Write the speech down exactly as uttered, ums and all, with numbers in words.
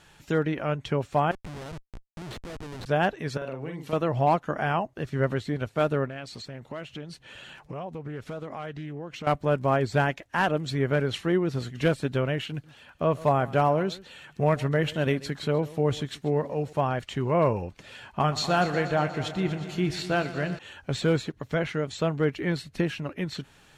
thirty until five p.m. That is that a wing, feather, hawk, or owl? If you've ever seen a feather and asked the same questions, well, there'll be a feather I D workshop led by Zach Adams. The event is free with a suggested donation of five dollars. More information at eight six zero, four six four, zero five two zero. On Saturday, Doctor Stephen Keith Sadegren, Associate Professor of Sunbridge Institutional Institute,